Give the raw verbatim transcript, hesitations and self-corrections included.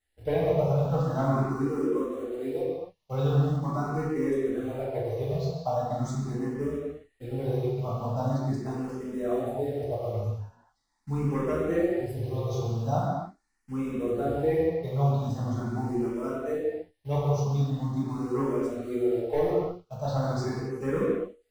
Esperen los pasajeros que hagan el ruido de golpe de ruido. Por ello es muy importante que tenemos las precauciones para que no se incremente el número de víctimas mortales que están en el día once en esta provincia. Muy importante el cinturón de seguridad. Muy importante que no utilicemos el móvil al volante, no consumir ningún tipo de drogas, incluido el alcohol. La tasa debe ser cero.